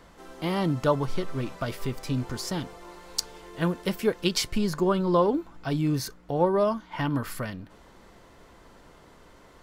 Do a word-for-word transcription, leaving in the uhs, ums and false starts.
and double hit rate by fifteen percent. And if your H P is going low, I use Aura Hammer Friend.